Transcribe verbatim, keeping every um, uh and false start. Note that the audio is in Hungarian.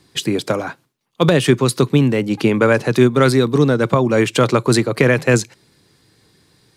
és írt alá. A belső posztok mindegyikén bevethető Brazil Bruna de Paula is csatlakozik a kerethez.